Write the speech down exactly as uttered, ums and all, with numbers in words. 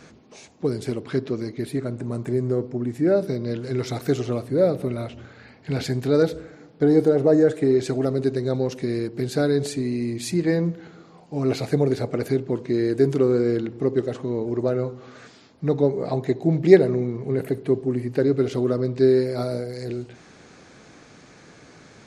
pueden ser objeto de que sigan manteniendo publicidad en, el, en los accesos a la ciudad o en las, en las entradas, pero hay otras vallas que seguramente tengamos que pensar en si siguen o las hacemos desaparecer, porque dentro del propio casco urbano, no, aunque cumplieran un, un efecto publicitario, pero seguramente el